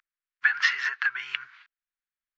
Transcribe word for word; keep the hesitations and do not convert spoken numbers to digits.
Ben size tabi'im.